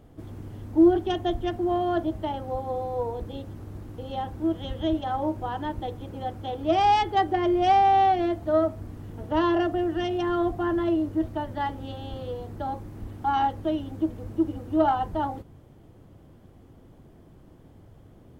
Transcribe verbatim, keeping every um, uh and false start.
Kurķa vodi tai vodi, я слушаю вже я упана та четверте лето да лето, заробив вже я упана індюшка за лето, а то індюк, дюк, дюк, дюк, а та